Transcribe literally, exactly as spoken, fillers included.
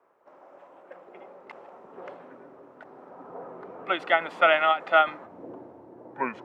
Blues game this Saturday night. Um, Blues